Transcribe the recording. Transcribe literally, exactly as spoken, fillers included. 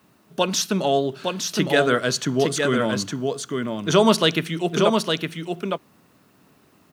bunch them all bunch them together all as to what's going on. As to what's going on. It's almost like if you open. It's up, almost like if you opened up.